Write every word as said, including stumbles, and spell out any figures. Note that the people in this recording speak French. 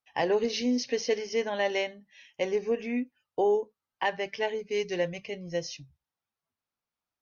À l'origine spécialisée dans la laine, elle évolue au avec l'arrivée de la mécanisation.